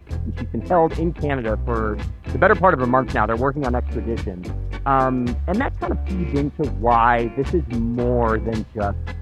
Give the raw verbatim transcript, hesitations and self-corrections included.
and she's been held in Canada for the better part of a month now. They're working on extradition. Um, and that kind of feeds into why this is more than just